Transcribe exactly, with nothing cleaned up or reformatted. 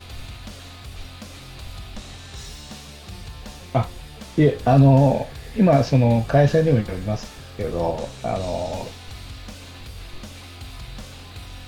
あ、いえ、あの、今、その会社にもよりますけど、あの、